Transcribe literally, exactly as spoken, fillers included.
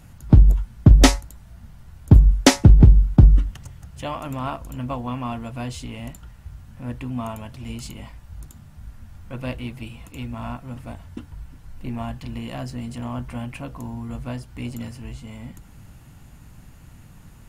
Chào anh má number one mà reverse here, number two mà mà delay here, reverse A V, A mà reverse, B mà delay. As in, you know, drum track go reverse page in solution.